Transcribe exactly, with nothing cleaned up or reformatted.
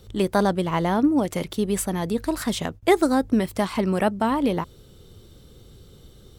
لطلب العلام وتركيب صناديق الخشب. اضغط مفتاح المربع للعلام